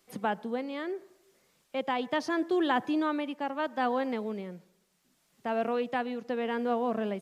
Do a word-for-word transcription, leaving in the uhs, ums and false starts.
bat duenean, eta aita santu latinoamerikar bat dagoen egunean. Eta berrogeita bi urte beranduago horrela